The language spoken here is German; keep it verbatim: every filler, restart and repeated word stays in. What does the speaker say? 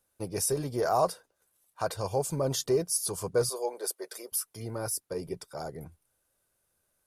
Seine gesellige Art hat Herr Hoffmann stets zur Verbesserung des Betriebsklimas beigetragen.